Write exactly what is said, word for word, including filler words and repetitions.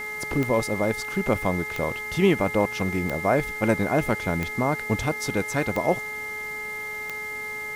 das Pulver aus Avives Creeper Farm geklaut. Timmy war dort schon gegen Avive, weil er den Alpha Clan nicht mag und hat zu der Zeit aber auch